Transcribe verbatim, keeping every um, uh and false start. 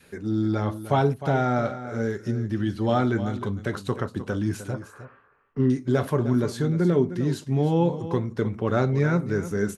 la falta eh, individual en el contexto capitalista y la formulación del autismo contemporánea desde